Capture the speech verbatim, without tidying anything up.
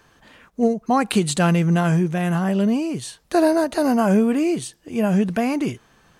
Well, my kids don't even know who Van Halen is. They don't know, don't know who it is, you know, who the band is.